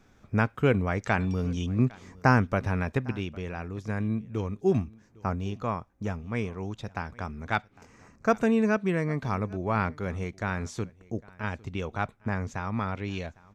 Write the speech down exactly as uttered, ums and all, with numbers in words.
นักเคลื่อนไหวการเมืองหญิงต้านประธานาธิบดีเบลารุสนั้นโดนอุ้มตอนนี้ก็ยังไม่รู้ชะตากรรมนะครับครับตอนนี้นะครับมีรายงานข่าวระบุว่าเกิดเหตุการณ์สุดอุกอาจทีเดียวครับนางสาวมาเรีย